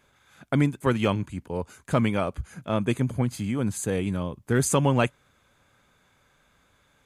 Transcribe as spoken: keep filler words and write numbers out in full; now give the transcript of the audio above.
I mean, for the young people coming up, um, they can point to you and say, you know, there's someone like